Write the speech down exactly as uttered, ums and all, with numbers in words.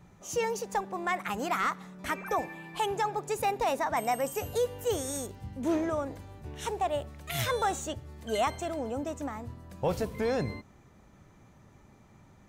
시흥시청뿐만 아니라 각동 행정복지센터에서 만나볼 수 있지. 물론 한 달에 한 번씩 예약제로 운영되지만 어쨌든